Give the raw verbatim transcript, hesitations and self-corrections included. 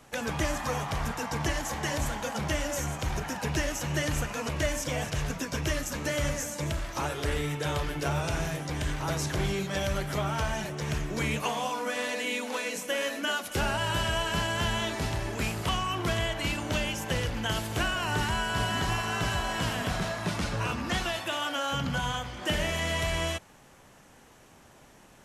Gonna dance, bro. Dance, dance, I'm gonna dance. Dance, dance, I'm gonna dance, yeah. Dance, dance. I lay down and die. I scream and I cry. We already wasted enough time. We already wasted enough time. I'm never gonna not dance.